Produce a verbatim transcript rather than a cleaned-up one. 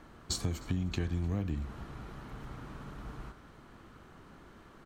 Must have been getting ready.